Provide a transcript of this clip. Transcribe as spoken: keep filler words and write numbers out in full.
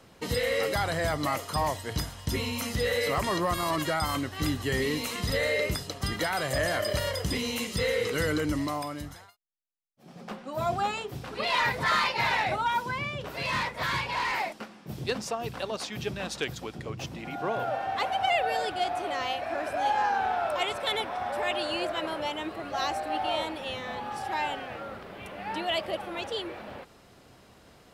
I gotta have my coffee. P J. So I'm gonna run on down to P J's. P J. You gotta have it. P J. It's early in the morning. Who are we? We are Tigers! Who are we? We are Tigers! Inside L S U Gymnastics with Coach Dee Dee Bro. I think I did really good tonight, personally. Um, I just kind of tried to use my momentum from last weekend and just try and do what I could for my team.